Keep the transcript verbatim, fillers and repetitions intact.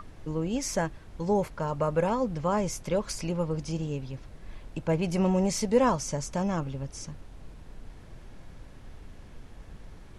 Луиса ловко обобрал два из трех сливовых деревьев и, по-видимому, не собирался останавливаться.